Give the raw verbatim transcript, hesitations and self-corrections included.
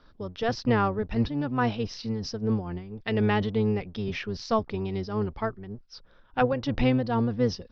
Well, just now, repenting of my hastiness of the morning, and imagining that Guiche was sulking in his own apartments, I went to pay Madame a visit.